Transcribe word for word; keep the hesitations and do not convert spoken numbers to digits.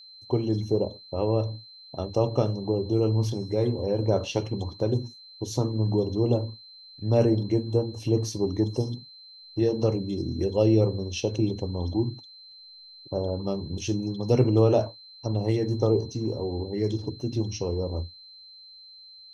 كل الفرق. فهو أنا متوقع إن جوارديولا الموسم الجاي هيرجع بشكل مختلف، خصوصا إن جوارديولا مرن جدا، فليكسبل جدا، يقدر ي- يغير من الشكل اللي كان موجود. آه، ما- مش المدرب اللي هو لا، أنا هي دي طريقتي أو هي دي خطتي ومش هغيرها.